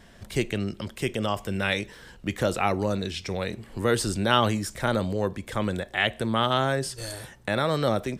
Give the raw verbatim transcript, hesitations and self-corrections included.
kicking I'm kicking off the night because I run this joint. Versus now he's kind of more becoming the actor in my eyes. Yeah. And I don't know. I think